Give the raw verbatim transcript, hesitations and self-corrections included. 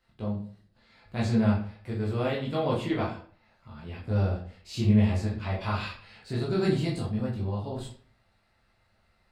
东。但是呢，哥哥说：“哎，你跟我去吧。”啊，雅各心里面还是很害怕，所以说：“哥哥，你先走，没问题，我后